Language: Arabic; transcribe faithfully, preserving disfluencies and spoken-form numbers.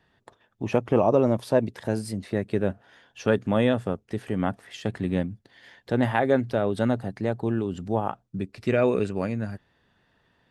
وشكل العضلة نفسها بيتخزن فيها كده شوية مية، فبتفرق معاك في الشكل جامد. تاني حاجة، انت اوزانك هتلاقيها كل اسبوع بالكتير اوي اسبوعين